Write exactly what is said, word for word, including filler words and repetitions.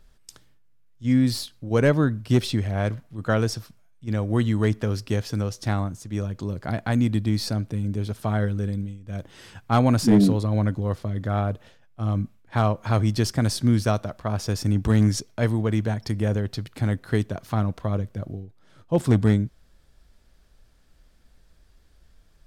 use whatever gifts you had, regardless of, you know, where you rate those gifts and those talents, to be like, look, I, I need to do something. There's a fire lit in me that I want to save mm. souls. I want to glorify God. Um, how, how he just kind of smooths out that process and he brings everybody back together to kind of create that final product that will hopefully bring